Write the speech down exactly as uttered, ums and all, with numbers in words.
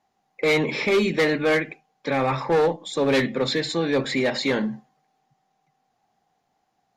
En Heidelberg trabajó sobre el proceso de oxidación.